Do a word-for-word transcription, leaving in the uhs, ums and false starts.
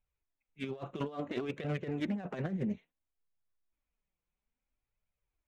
Di waktu luang kayak weekend-weekend gini ngapain aja nih?